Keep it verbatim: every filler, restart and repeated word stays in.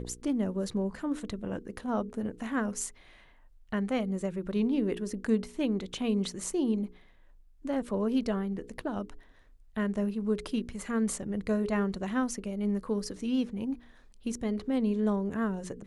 Perhaps dinner was more comfortable at the club than at the house, and then, as everybody knew, it was a good thing to change the scene. Therefore he dined at the club, and though he would keep his hansom and go down to the house again in the course of the evening, he spent many long hours at the